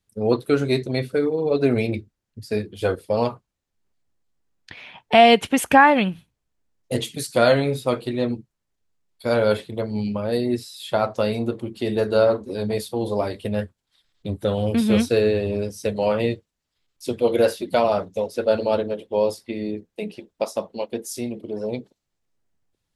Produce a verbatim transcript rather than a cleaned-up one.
O outro que eu joguei também foi o Elden Ring. Você já ouviu falar? É tipo Skyrim. É tipo Skyrim, só que ele é. Cara, eu acho que ele é mais chato ainda porque ele é da. É meio Souls-like, né? Então, se Uhum. você, você morre, seu progresso fica lá. Então, você vai numa arena de boss que tem que passar por uma cutscene, por exemplo.